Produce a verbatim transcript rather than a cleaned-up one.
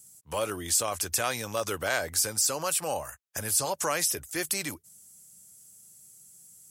buttery soft Italian leather bags, and so much more. And it's all priced at fifty to